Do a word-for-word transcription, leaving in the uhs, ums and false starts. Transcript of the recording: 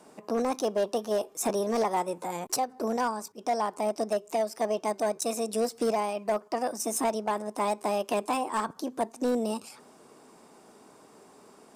Tuna के बेटे के शरीर में लगा देता है। जब टूना हॉस्पिटल आता है तो देखता है उसका बेटा तो अच्छे से जूस पी रहा है। डॉक्टर उसे सारी बात बताता है, कहता है आपकी पत्नी ने